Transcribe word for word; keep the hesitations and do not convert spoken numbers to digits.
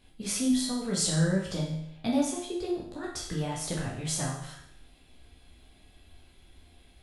You seem so reserved and, and as if you didn't want to be asked about yourself.